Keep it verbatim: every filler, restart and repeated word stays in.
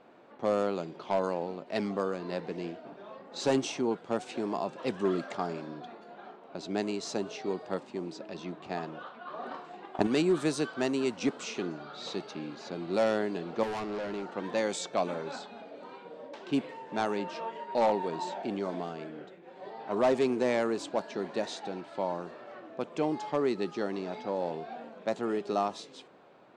pearl and coral, ember and ebony, sensual perfume of every kind, as many sensual perfumes as you can. And may you visit many Egyptian cities and learn and go on learning from their scholars. Keep marriage always in your mind. Arriving there is what you're destined for, but don't hurry the journey at all. Better it lasts